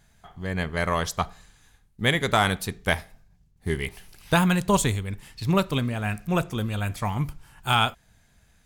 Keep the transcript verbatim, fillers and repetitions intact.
veneveroista. Menikö tämä nyt sitten hyvin? Tämähän meni tosi hyvin. Siis mulle tuli mieleen, mulle tuli mieleen Trump. Ää,